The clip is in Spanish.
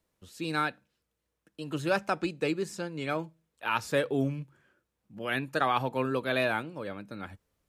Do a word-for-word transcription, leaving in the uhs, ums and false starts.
Cena, inclusive hasta Pete Davidson, you know, hace un buen trabajo con lo que le dan. Obviamente no es